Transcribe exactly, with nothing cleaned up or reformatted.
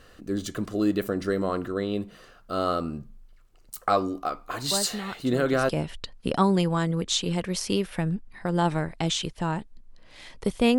There's a completely different Draymond Green. Um, I, I, I just, was not you know, guys. Gift, the only one which she had received from her lover, as she thought. The thing